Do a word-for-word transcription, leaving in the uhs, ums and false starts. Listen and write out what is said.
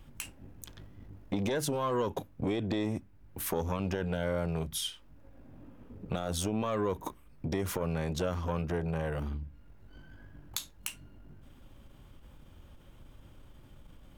e get one rock wey dey for hundred naira note. Na Zuma rock dey for Naija hundred naira.